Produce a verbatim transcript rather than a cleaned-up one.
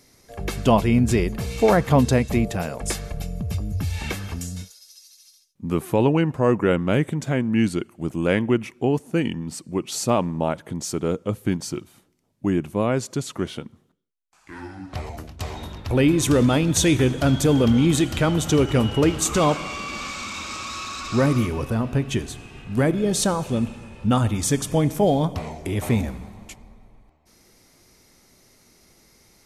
N Z for our contact details. The following program may contain music with language or themes which some might consider offensive. We advise discretion. Please remain seated until the music comes to a complete stop. Radio without pictures. Radio Southland ninety-six point four F M.